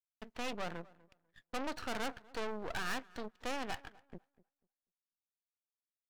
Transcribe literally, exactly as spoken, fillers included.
انت يجرب. لما اتخرجت وقعدت وبتاع لا